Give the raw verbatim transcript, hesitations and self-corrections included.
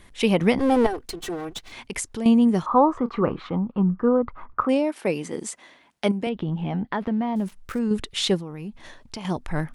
She had written a note to George explaining the whole situation in good, clear phrases and begging him, as a man of proved chivalry, to help her.